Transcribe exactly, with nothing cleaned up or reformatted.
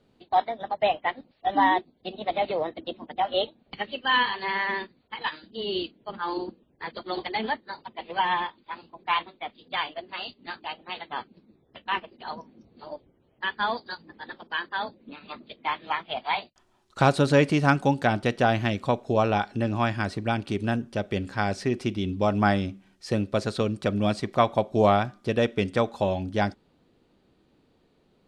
ตอนนึงแล้วมาแบ่งกันแล้วว่าดินที่พระเจ้าอยู่มันเป็นดินของพระเจ้าเองก็คิดว่านะภายหลังที่พวกเราตกลงกันได้หมดเนาะก็ถือว่าทางโครงการตั้งแต่สิจ่ายกันให้เนาะจ่ายกันให้แล้วก็ป้าก็จะเอาเอาป้าเขาเนาะแล้วก็น้ำป้าเขาอย่างจัดการวางแผนไว้ค่าชดเชยที่ทางโครงการจะจ่ายให้ครอบครัวละหนึ่งร้อยห้าสิบล้านกีบนั้นจะเป็นค่าซื้อที่ดินบอนใหม่ซึ่งประชาชนจำนวนสิบเก้าครอบครัวจะได้เป็นเจ้าของอย่าง